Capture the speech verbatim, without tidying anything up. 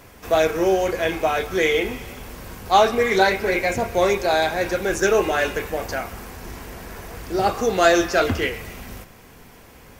by road and by plane. आज मेरी life में एक ऐसा पॉइंट आया है जब मैं जीरो माइल तक पहुंचा, लाखों माइल चल के